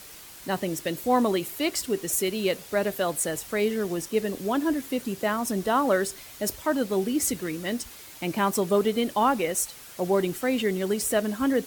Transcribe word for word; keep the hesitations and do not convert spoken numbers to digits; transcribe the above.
Nothing's been formally fixed with the city, yet Bredefeld says Fraser was given one hundred fifty thousand dollars as part of the lease agreement, and council voted in August, awarding Fraser nearly seven hundred